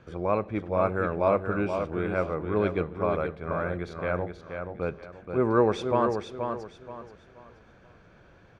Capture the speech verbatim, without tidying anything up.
There's a lot of people out here and a lot of producers. We have a really good product in our Angus cattle, but we have a real response.